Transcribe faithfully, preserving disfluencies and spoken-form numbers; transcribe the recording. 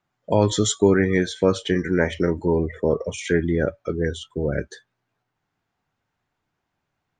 also scoring his first international goal for Australia against Kuwait.